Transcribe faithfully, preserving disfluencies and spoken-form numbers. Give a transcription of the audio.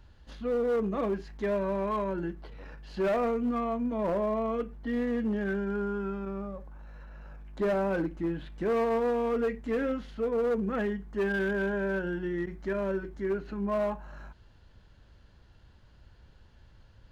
Sõnas keelt sõnamatini, kelkis kelkis sõnaiteli, kelkis ma